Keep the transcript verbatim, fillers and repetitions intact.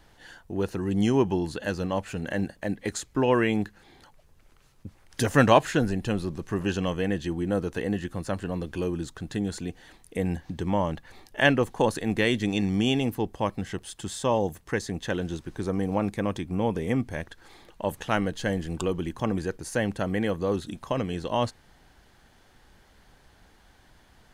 with renewables as an option and, and exploring different options in terms of the provision of energy. We know that the energy consumption on the globe is continuously in demand. And of course, engaging in meaningful partnerships to solve pressing challenges, because I mean, one cannot ignore the impact of climate change in global economies. At the same time, many of those economies are